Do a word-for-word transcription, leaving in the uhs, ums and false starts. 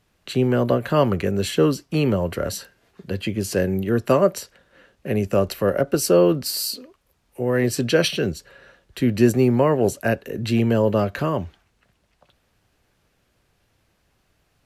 gmail dot com. Again, the show's email address that you can send your thoughts, any thoughts for our episodes, or any suggestions to Disney Marvels at gmail dot com.